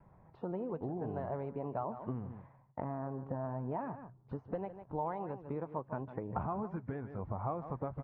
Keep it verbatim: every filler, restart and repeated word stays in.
Actually, which Ooh. is in the Arabian Gulf. Mm. And, uh, yeah, just been exploring this beautiful country. How has it been so far? How is South Africa